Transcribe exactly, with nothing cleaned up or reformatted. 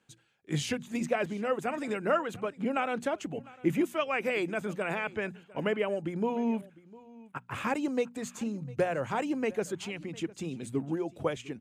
Should these guys be nervous? I don't think they're nervous, but you're not untouchable. If you felt like, hey, nothing's going to happen, or maybe I won't be moved, how do you make this team better? How do you make us a championship team is the real question